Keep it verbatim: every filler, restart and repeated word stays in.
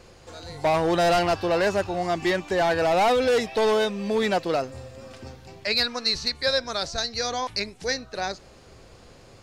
Bajo una gran naturaleza, con un ambiente agradable y todo es muy natural. En el municipio de Morazán Lloro encuentras